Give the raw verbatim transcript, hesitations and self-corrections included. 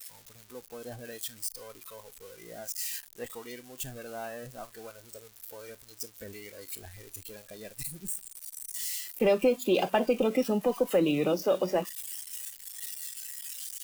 Como por ejemplo podrías ver hechos históricos o podrías descubrir muchas verdades, aunque bueno, eso también podría ponerte en peligro y que la gente te quiera callarte. Creo que sí, aparte creo que es un poco peligroso, o sea,